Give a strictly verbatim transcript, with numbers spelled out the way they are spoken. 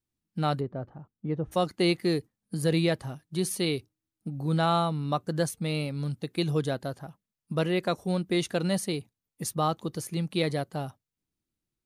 ना देता था। ये तो फ़क़्त एक ज़रिया था जिससे गुनाह मक़दस में मुंतकिल हो जाता था। बर्रे का खून पेश करने से इस बात को तस्लीम किया जाता